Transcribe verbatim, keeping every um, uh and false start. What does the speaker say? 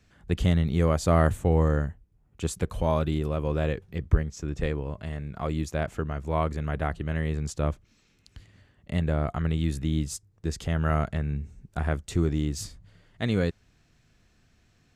the Canon E O S R for just the quality level that it, it brings to the table. And I'll use that for my vlogs and my documentaries and stuff. And uh, I'm going to use these, this camera, and I have two of these. Anyway,